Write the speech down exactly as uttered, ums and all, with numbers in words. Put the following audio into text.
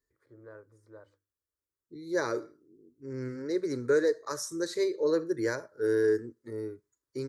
Filmler, diziler. Ya, ımm, ne bileyim, böyle, aslında şey olabilir ya, eee, eee,